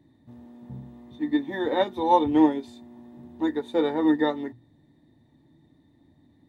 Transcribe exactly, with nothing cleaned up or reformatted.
So you can hear it adds a lot of noise. Like I said, I haven't gotten the